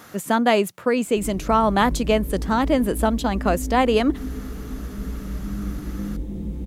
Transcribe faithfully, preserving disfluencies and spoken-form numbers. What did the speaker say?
The Sunday's pre-season trial match against the Titans at Sunshine Coast Stadium